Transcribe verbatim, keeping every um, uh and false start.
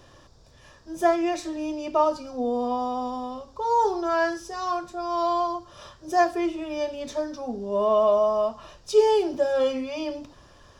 在月事里你抱紧我，共暖小舟，在废墟里你撑住我，静等云